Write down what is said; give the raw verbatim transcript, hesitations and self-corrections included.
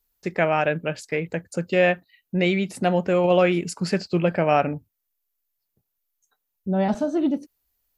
kaváren pražských, tak co tě nejvíc namotivovalo jí zkusit tuhle kavárnu? No já jsem si vždycky